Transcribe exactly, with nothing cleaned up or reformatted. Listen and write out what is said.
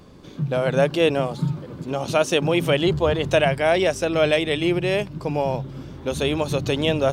La verdad que nos, nos hace muy feliz poder estar acá y hacerlo al aire libre, como lo seguimos sosteniendo